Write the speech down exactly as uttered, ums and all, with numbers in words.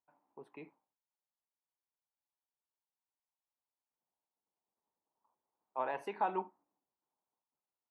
उसकी और ऐसे खा लूं?